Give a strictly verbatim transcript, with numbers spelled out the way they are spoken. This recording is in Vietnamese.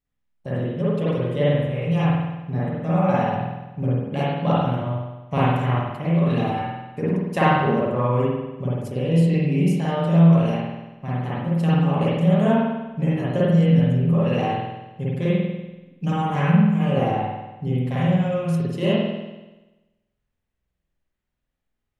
Thì nút trong trò chơi mình vẽ nha, là lúc đó là mình đã bận hoàn thành cái, gọi là, cái bức tranh của mình rồi, mình sẽ suy nghĩ sao cho, gọi là, hoàn thành bức tranh đó đẹp nhất á. Nên là tất nhiên là những, gọi là, những cái lo lắng hay là những cái, ơ, stress